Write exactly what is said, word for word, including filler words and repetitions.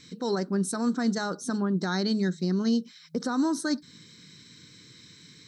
People, like when someone finds out someone died in your family, it's almost like